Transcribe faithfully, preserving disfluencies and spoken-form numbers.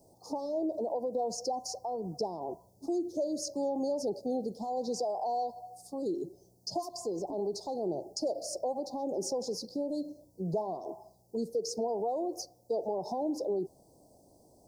Crime and overdose deaths are down. Pre-K school meals and community colleges are all free. Taxes on retirement, tips, overtime, and Social Security, gone. We fixed more roads, built more homes, and we